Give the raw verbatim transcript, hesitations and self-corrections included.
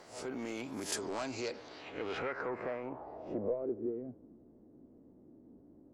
For me, we took one hit. It was her cocaine. She brought it there.